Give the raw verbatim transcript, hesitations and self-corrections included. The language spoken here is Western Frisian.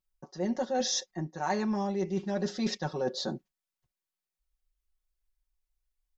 twintigers en trije manlju dy't nei de fyftich lutsen.